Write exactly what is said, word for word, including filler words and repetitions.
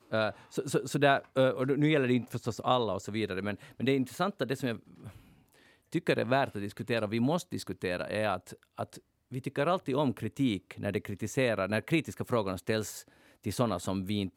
Uh, så, så, så där, uh, och nu gäller det inte förstås alla och så vidare, men, men det är intressant att det som jag tycker är värt att diskutera, vi måste diskutera, är att, att vi tycker alltid om kritik när det kritiserar, när kritiska frågor ställs till sådana som vi inte